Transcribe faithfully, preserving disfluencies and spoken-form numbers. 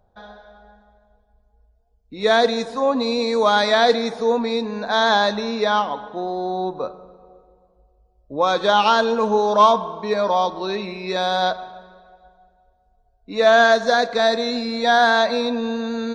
يرثني ويرث من آل يعقوب واجعله رب رضيا يا زكريا إن